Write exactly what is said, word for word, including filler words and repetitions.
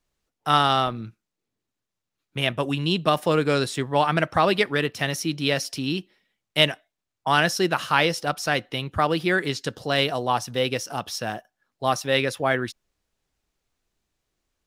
Um, man, but we need Buffalo to go to the Super Bowl. I'm going to probably get rid of Tennessee D S T. And honestly, the highest upside thing probably here is to play a Las Vegas upset. Las Vegas wide receiver.